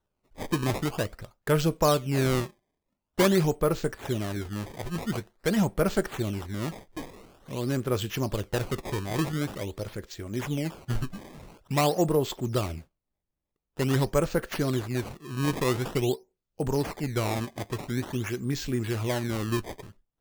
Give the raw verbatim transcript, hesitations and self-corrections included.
na sluchátka. Každopádně ten jeho perfekcionalizmus, myslím, že ten jeho perfekcionizmus, neviem teraz, či mám povedať perfekcionalizmus alebo perfekcionizmus, mal obrovskú daň. Ten jeho perfekcionizmus vnútoril že to bol obrovský daň a to si myslím, že, myslím, že hlavne ľudský.